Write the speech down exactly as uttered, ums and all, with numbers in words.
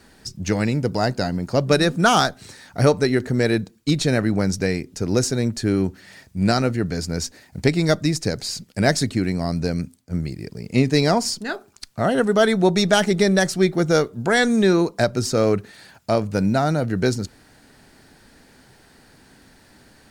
joining the Black Diamond Club. But if not, I hope that you're committed each and every Wednesday to listening to None of Your Business and picking up these tips and executing on them immediately. Anything else? Nope. All right, everybody. We'll be back again next week with a brand new episode of the None of Your Business